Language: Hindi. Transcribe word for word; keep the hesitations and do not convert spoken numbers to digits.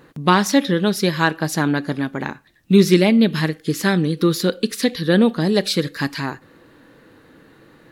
बासठ रनों से हार का सामना करना पड़ा। न्यूजीलैंड ने भारत के सामने दो सौ इकसठ रनों का लक्ष्य रखा था।